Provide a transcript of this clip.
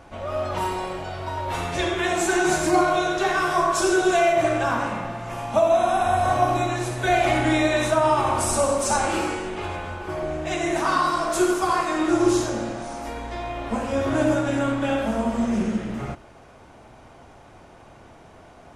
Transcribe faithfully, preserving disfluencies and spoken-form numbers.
When you're living in a memory.